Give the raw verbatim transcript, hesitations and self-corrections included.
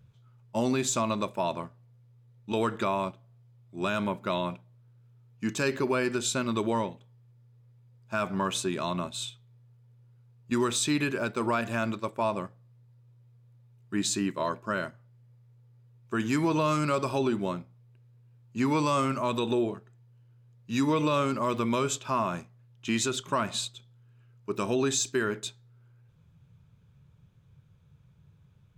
only Son of the Father, Lord God, Lamb of God, you take away the sin of the world. Have mercy on us. You are seated at the right hand of the Father. Receive our prayer. For you alone are the Holy One. You alone are the Lord. You alone are the Most High, Jesus Christ, with the Holy Spirit,